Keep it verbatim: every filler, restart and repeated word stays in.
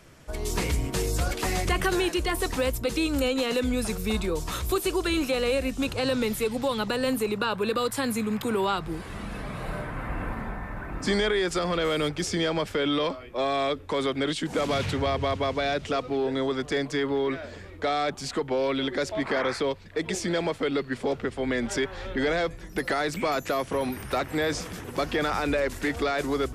Takamiti taseBrett's betiyingcenye yale music video futhi kube indlela ye rhythmic elements yekubonga abalandeli babo lebawuthandzile umculo wabo. Tinere yetsa hona wena nkisini ya mafello uh cause of nerishuta batho ba ba ba ba ya clapong with the turntable ka disco ball le ka speaker so ekisini ya mafello before performance you're going to have the guys batla from darkness bakena under a big light with a